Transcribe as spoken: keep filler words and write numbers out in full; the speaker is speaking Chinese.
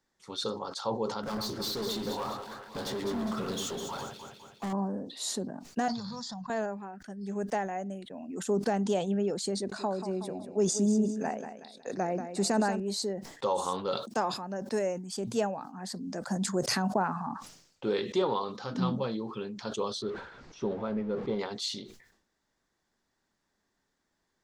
辐射的话，超过它当时的设计的话，那就有可能损坏。哦，是的，那有时候损坏的话，可能就会带来那种有时候断电，因为有些是靠这种卫星来来来，就相当于是导航的导航的，对那些电网啊什么的，可能就会瘫痪哈。对，电网它瘫痪，有可能它主要是损坏那个变压器。